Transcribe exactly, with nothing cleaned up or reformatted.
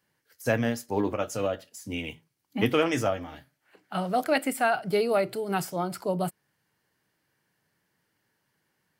chceme spolupracovať s nimi. Je to veľmi zaujímavé. Veľké veci sa dejú aj tu na Slovensku oblasti.